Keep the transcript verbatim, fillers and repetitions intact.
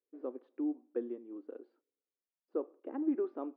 of its two billion users. So can we do something